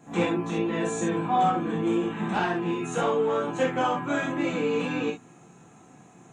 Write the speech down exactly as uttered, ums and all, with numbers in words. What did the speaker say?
Emptiness in harmony, I need someone to comfort me.